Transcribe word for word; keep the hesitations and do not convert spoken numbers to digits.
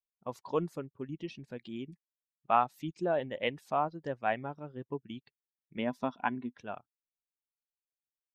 Aufgrund von politischen Vergehen war Fiedler in der Endphase der Weimarer Republik mehrfach angeklagt.